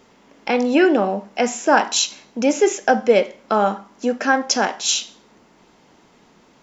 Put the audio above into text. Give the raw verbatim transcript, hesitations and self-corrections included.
And you know, as such, this is a bit a you can't touch.